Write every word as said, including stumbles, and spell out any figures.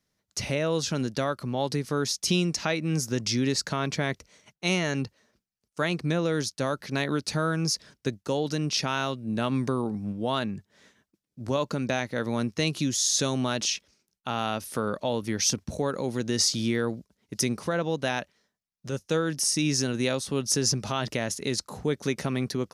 Tales from the Dark Multiverse, Teen Titans, The Judas Contract, and Frank Miller's Dark Knight Returns, The Golden Child number one. Welcome back, everyone. Thank you so much uh, for all of your support over this year. It's incredible that the third season of the Elseworld Citizen podcast is quickly coming to a